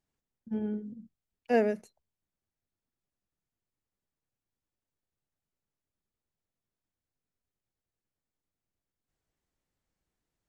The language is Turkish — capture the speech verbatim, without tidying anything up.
Hmm. Evet.